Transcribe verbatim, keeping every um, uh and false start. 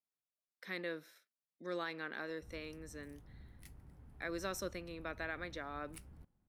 kind of relying on other things, and I was also thinking about that at my job.